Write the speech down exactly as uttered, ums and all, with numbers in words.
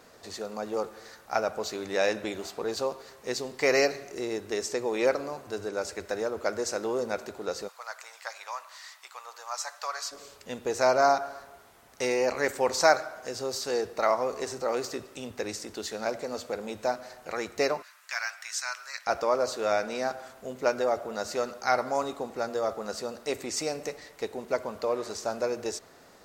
exposición mayor a la posibilidad del virus. Por eso es un querer eh, de este gobierno, desde la Secretaría Local de Salud, en articulación con la Clínica Girón y con los demás actores, empezar a eh, reforzar esos, eh, trabajo, ese trabajo interinstitucional que nos permita, reitero, garantizarle a toda la ciudadanía un plan de vacunación armónico, un plan de vacunación eficiente que cumpla con todos los estándares de